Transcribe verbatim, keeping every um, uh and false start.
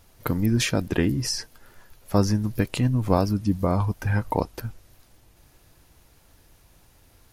Camisa xadrez fazendo um pequeno vaso de barro terracota.